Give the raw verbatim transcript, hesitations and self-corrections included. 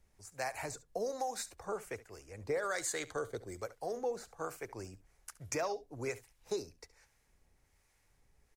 that has almost perfectly, and dare I say perfectly, but almost perfectly dealt with hate